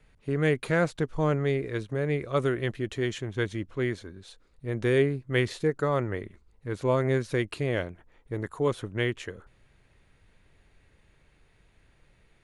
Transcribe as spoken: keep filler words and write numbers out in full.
He may cast upon me as many other imputations as he pleases, and they may stick on me as long as they can in the course of nature.